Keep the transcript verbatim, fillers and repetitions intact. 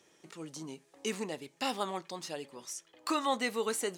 pour le dîner et vous n'avez pas vraiment le temps de faire les courses. Commandez vos recettes